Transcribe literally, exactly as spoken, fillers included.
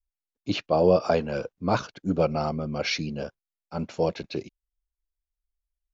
„Ich baue eine Machtübernahmemaschine“, antwortete ich.